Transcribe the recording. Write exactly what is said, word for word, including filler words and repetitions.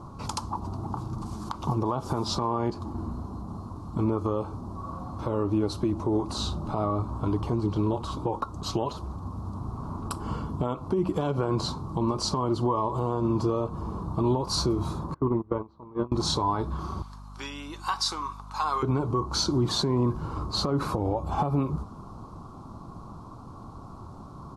On the left hand side, another pair of U S B ports, power and a Kensington lock, lock slot. Uh, big air vent on that side as well, and uh, and lots of cooling vents on the underside. The Atom powered netbooks we've seen so far haven't